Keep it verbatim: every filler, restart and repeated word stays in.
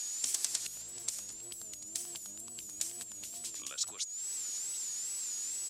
Les qüestions